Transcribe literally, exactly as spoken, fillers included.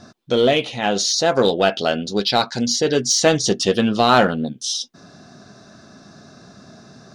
The lake has several wetlands which are considered sensitive environments.